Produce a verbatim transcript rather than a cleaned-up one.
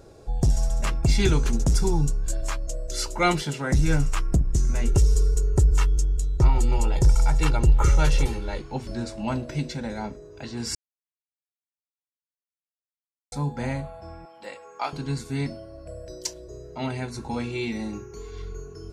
Like, she looking too scrumptious right here. Like, I don't know, like, I think I'm crushing, like, off this one picture that I, I just so bad that after this vid, I'm gonna have to go ahead and